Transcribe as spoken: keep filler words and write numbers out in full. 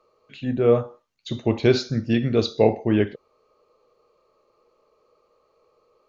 Mitglieder zu Protesten gegen das Bauprojekt.